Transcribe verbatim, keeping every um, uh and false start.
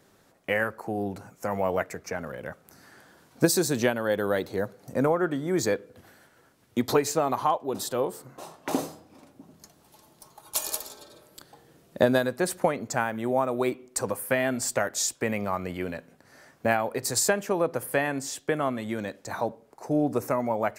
air-cooled thermoelectric generator. This is a generator right here. In order to use it, you place it on a hot wood stove, and then at this point in time you want to wait till the fan starts spinning on the unit. Now, it's essential that the fans spin on the unit to help cool the thermoelectric